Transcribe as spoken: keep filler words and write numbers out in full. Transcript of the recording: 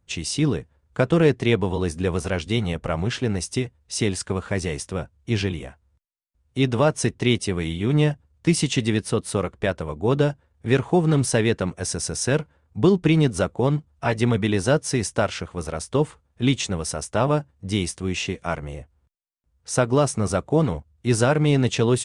чи силы, которая требовалась для возрождения промышленности, сельского хозяйства и жилья. И двадцать третьего июня тысяча девятьсот сорок пятого года Верховным Советом СССР был принят закон о демобилизации старших возрастов личного состава действующей армии. Согласно закону, из армии началось